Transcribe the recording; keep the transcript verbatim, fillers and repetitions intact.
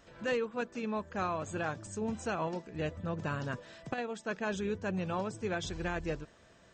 da je uhvatimo kao zrak sunca ovog ljetnog dana. Pa evo šta kažu jutarnje novosti vašeg radija.